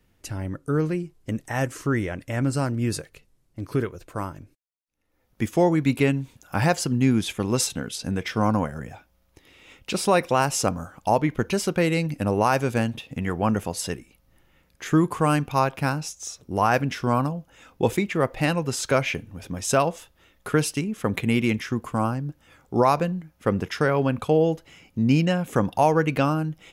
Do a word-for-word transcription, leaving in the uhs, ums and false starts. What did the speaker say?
Time early and ad-free on Amazon Music. Include it with Prime. Before we begin, I have some news for listeners in the Toronto area. Just like last summer, I'll be participating in a live event in your wonderful city. True Crime Podcasts, live in Toronto, will feature a panel discussion with myself, Christy from Canadian True Crime, Robin from The Trail When Cold, Nina from Already Gone,